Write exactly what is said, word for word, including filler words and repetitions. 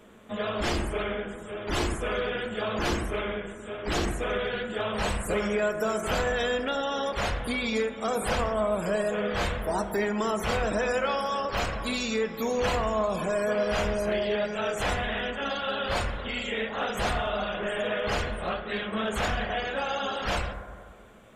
सैयदा ज़ैनब की ये अज़ा है, फातिमा ज़हरा की ये दुआ है। सैयदा ज़ैनब की ये अज़ा है, फातिमा ज़हरा